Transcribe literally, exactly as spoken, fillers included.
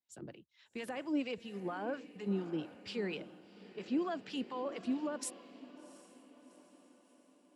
somebody. Because I believe if you love, then you lead, period. If you love people, if you love